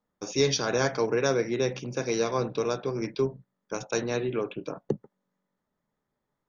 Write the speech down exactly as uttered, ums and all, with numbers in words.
Hazien sareak aurrera begira ekintza gehiago antolatuak ditu gaztainari lotuta.